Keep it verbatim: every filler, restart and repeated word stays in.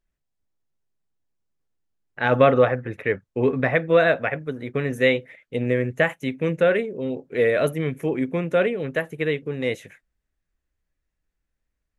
انا برضه بحب الكريب، وبحب بقى بحب يكون ازاي، ان من تحت يكون طري و- آه، قصدي من فوق يكون طري ومن تحت كده يكون ناشف.